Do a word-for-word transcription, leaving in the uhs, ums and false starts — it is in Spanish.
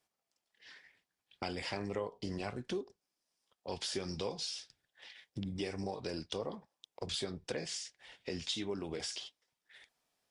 Alejandro Iñárritu. Opción dos, Guillermo del Toro. Opción tres, El Chivo Lubeski.